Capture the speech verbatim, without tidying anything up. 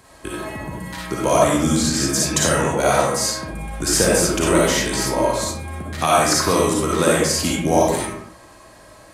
The body loses its internal balance. The sense of direction is lost. Eyes closed but legs keep walking.